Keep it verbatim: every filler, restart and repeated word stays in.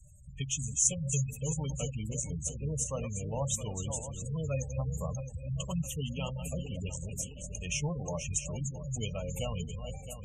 Pictures of seventeen elderly Oakleigh residents illustrating their life stories and where they have come from, and twenty-three young Oakleigh residents, their shorter life histories, where they are going.